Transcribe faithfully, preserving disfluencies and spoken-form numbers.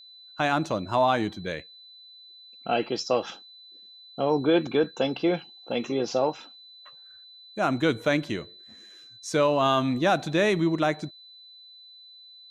Hi, Anton. How are you today? Hi, Christoph. Oh, good, good. Thank you. Thank you yourself. Yeah, I'm good. Thank you. So, um, yeah, today we would like to